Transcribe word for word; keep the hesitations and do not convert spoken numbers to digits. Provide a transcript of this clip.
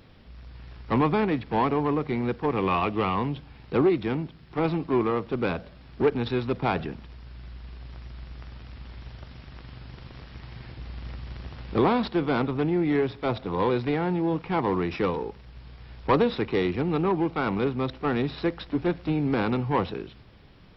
From a vantage point overlooking the Potala grounds, the regent, present ruler of Tibet, witnesses the pageant. The last event of the New Year's festival is the annual cavalry show. For this occasion, the noble families must furnish six to fifteen men and horses.